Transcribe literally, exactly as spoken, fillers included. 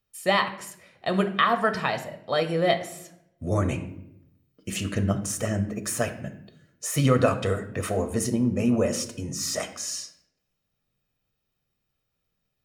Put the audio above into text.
sex and would advertise it like this. Warning. If you cannot stand excitement, see your doctor before visiting Mae West in sex.